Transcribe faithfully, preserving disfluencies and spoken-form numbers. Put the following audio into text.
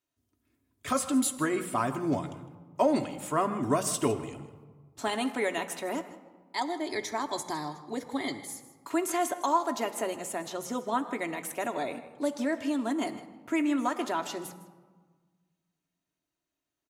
Custom Spray five in one. Only from Rust-Oleum. Planning for your next trip? Elevate your travel style with Quince. Quince has all the jet-setting essentials you'll want for your next getaway, like European linen, premium luggage options,